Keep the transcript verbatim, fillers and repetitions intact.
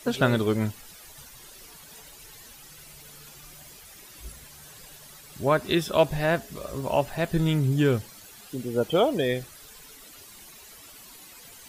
Nicht lange drücken. What is up hap of happening here? Synthesizer? Nee.